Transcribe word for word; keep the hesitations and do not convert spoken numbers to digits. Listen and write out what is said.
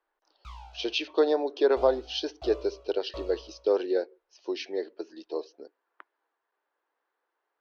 Przeciwko niemu kierowali wszystkie te straszliwe historie, swój śmiech bezlitosny.